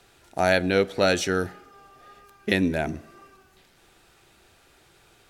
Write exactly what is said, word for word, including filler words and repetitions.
I have no pleasure in them.